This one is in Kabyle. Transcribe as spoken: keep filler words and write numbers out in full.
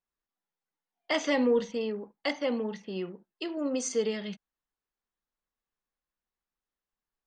A tamurt-iw, a tamurt-iw, iwumi sriɣ i tella.